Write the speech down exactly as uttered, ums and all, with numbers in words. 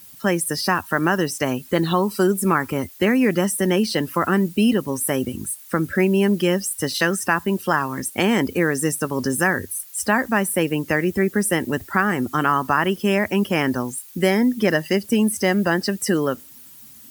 place to shop for Mother's Day than Whole Foods Market. They're your destination for unbeatable savings, from premium gifts to show-stopping flowers and irresistible desserts. Start by saving thirty-three percent with Prime on all body care and candles. Then get a fifteen-stem bunch of tulips